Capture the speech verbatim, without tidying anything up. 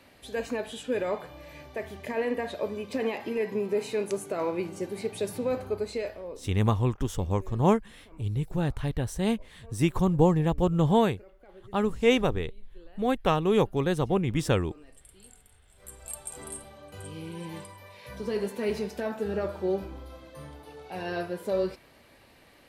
Przyda się na przyszły rok taki kalendarz odliczania, ile dni do świąt zostało. Widzicie, tu się przesuwa, tylko to się... O... Cinema hall to চহৰখনৰ এনেকুৱা ঠাইত আছে যিখন বৰ নিৰাপদ নহয় আৰু সেইবাবে মই তালৈ অকলে যাব নিবিচাৰো। Tutaj dostaliśmy w tamtym roku e, wesołych